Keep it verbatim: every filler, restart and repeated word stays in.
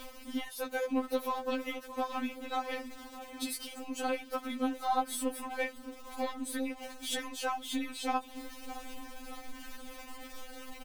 یہ صدر مرتفع پر ایک پہاڑی قلعہ ہے جس کی اونچائی تقریباً آٹھ سو فٹ ہے اور اسے شہنشاہ شیر شاہ